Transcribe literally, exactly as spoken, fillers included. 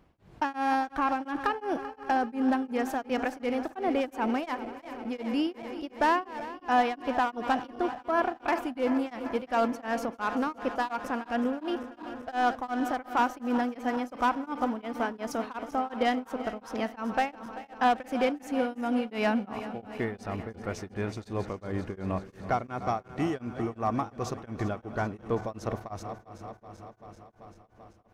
Uh, karena kan uh, bintang jasa tiap presiden itu kan ada yang sama ya, jadi kita uh, yang kita lakukan itu per presidennya. Jadi kalau misalnya Soekarno, kita laksanakan dulu nih uh, konservasi bintang jasanya Soekarno, kemudian selanjutnya Soeharto, dan seterusnya sampai uh, Presiden Susilo Bambang Yudhoyono. Oke, sampai Presiden Susilo Bambang Yudhoyono. Karena tadi yang belum lama atau sedang dilakukan itu konservasi